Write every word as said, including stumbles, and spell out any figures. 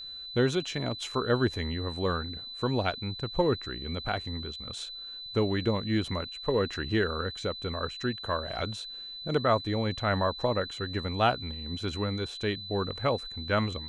There's a chance for everything you have learned, from Latin to poetry in the packing business, though we don't use much poetry here except in our streetcar ads, and about the only time our products are given Latin names is when the State Board of Health condemns them.